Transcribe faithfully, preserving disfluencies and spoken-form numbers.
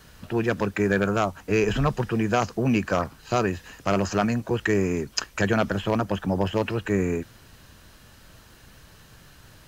tuya, porque de verdad eh, es una oportunidad única, ¿sabes? Para los flamencos que, que haya una persona pues como vosotros que...